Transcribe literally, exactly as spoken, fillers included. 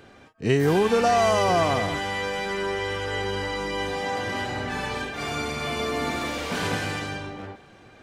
et au-delà.